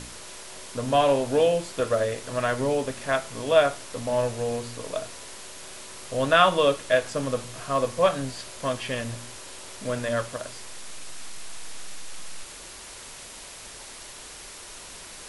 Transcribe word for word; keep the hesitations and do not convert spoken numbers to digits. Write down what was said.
the model rolls to the right, and when I roll the cap to the left, the model rolls to the left. We'll now look at some of the how the buttons function when they are pressed.